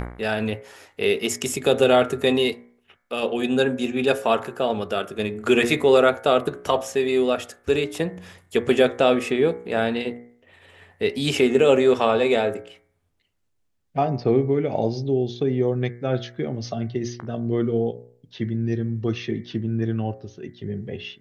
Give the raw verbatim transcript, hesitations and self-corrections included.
Yani e, eskisi kadar artık hani e, oyunların birbiriyle farkı kalmadı artık. Hani grafik olarak da artık top seviyeye ulaştıkları için yapacak daha bir şey yok. Yani e, iyi şeyleri arıyor hale geldik. Yani tabii böyle az da olsa iyi örnekler çıkıyor ama sanki eskiden böyle o iki binlerin başı, iki binlerin ortası, iki bin beş,